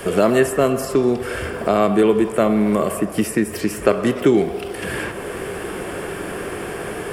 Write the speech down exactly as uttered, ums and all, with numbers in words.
zaměstnanců a bylo by tam asi tisíc tři sta bytů.